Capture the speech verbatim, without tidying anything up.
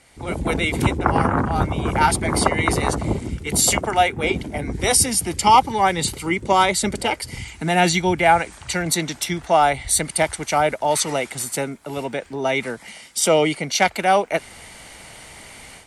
where, where they've hit the mark on the Aspect series is it's super lightweight, and this is the top of the line is three ply Sympatex, and then as you go down it turns into two ply Sympatex, which I'd also like because it's a, a little bit lighter. So you can check it out at